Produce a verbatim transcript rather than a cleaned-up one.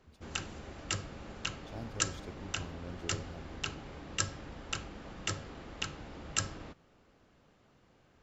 چند تا رشته کوه کاملا جلوی هم بود.